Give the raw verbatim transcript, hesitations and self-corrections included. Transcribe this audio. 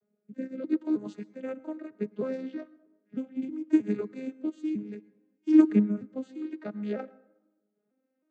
Debemos esperar con respecto a ella los límites de lo que es posible y lo que no es posible cambiar.